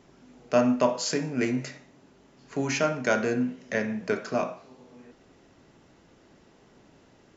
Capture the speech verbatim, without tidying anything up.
Tan Tock Seng LINK, Fu Shan Garden and The Club.